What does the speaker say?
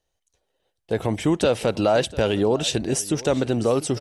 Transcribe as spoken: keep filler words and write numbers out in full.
Der Computer vergleicht periodisch den Ist-Zustand mit dem Soll-Zustand.